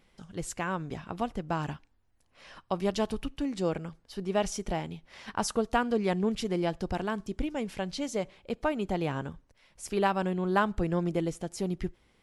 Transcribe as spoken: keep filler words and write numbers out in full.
le scambia, a volte bara. Ho viaggiato tutto il giorno, su diversi treni, ascoltando gli annunci degli altoparlanti prima in francese e poi in italiano. Sfilavano in un lampo i nomi delle stazioni più